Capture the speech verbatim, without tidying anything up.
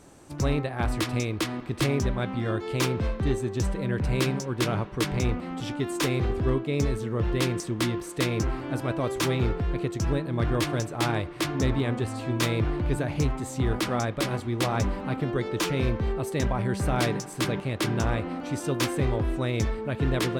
Plain to ascertain, contained it might be arcane. Is it just to entertain, or did I have propane? Did you get stained with Rogaine? Is it ordained, so we abstain? As my thoughts wane, I catch a glint in my girlfriend's eye. Maybe I'm just humane, cause I hate to see her cry. But as we lie, I can break the chain. I'll stand by her side, since I can't deny she's still the same old flame, and I can never let